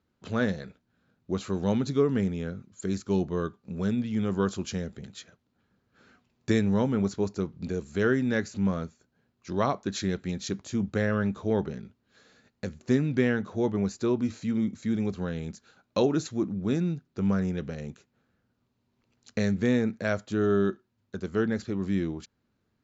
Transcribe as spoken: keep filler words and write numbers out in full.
plan was for Roman to go to Mania, face Goldberg, win the Universal Championship. Then Roman was supposed to, the very next month, drop the championship to Baron Corbin. And then Baron Corbin would still be feud, feuding with Reigns. Otis would win the Money in the Bank. And then after, at the very next pay-per-view,